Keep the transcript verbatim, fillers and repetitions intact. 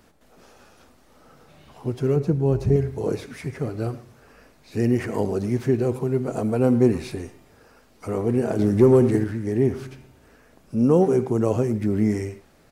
خاطرات باطل باعث میشه که آدم ذهنش آمادگی پیدا کنه به عملم برسه. بنابراین از اونجا ما جلوش گرفت. نوع گناه ها اینجوریه